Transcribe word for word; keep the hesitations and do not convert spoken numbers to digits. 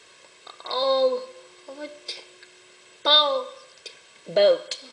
Oh, what? Boat. Boat.